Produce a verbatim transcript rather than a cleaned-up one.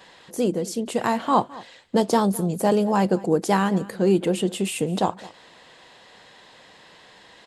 自己的兴趣爱好。那这样子你在另外一个国家，你可以就是去寻找